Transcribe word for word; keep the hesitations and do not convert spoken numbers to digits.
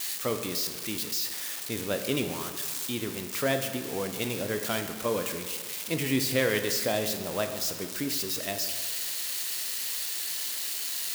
Proteus and Thetis. Neither let anyone, either in tragedy or in any other kind of poetry, introduce Hera disguised in the likeness of a priestess, ask